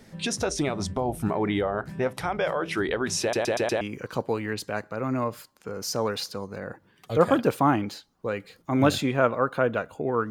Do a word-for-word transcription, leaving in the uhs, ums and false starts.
Just testing out this bow from O D R. They have combat archery every Saturday. A couple of years back, but I don't know if the seller's still there. Okay. They're hard to find. Like, unless yeah. you have archive dot org,